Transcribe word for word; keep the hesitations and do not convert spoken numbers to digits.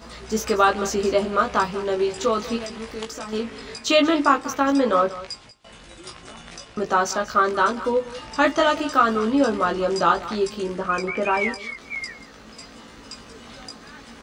जिसके बाद मसीही रहनुमा ताहिर नवीर चौधरी एडवोकेट साहिब चेयरमैन पाकिस्तान में नॉर्थ मुतासरा खानदान को हर तरह की कानूनी और माली अमदाद की यकीन दहानी कराई।